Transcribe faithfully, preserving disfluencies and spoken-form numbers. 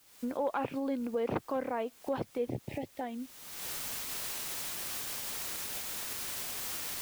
o arlunwyr gorau gwledydd Prydain.